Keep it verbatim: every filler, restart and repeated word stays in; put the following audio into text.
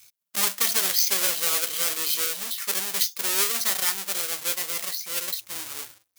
Moltes de les seves obres religioses foren destruïdes arran de la darrera Guerra Civil espanyola.